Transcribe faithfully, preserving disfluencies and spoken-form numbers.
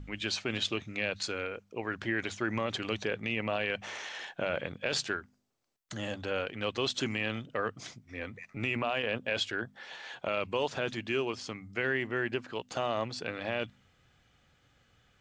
We just finished looking at, uh, over the period of three months, we looked at Nehemiah uh, and Esther. And, uh, you know, those two men, or men, Nehemiah and Esther, uh, both had to deal with some very, very difficult times and had